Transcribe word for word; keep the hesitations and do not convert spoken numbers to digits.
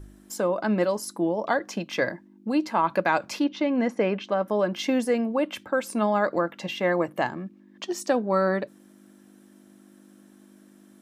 So a middle school art teacher. We talk about teaching this age level and choosing which personal artwork to share with them. Just a word